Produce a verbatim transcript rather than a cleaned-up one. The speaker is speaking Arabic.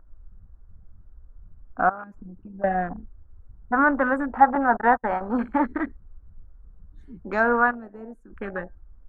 اه عشان كده. لما انت لازم تحب المدرسة يعني جو بقى المدارس وكده.